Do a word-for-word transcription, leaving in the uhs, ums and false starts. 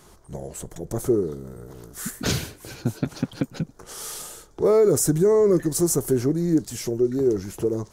Non, ça prend pas feu. Ouais, là, c'est bien, là, comme ça, ça fait joli, les petits chandeliers, juste là.